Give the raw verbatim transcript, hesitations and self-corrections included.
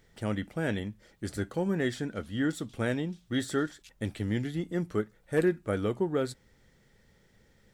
County planning is the culmination of years of planning, research, and community input headed by local residents.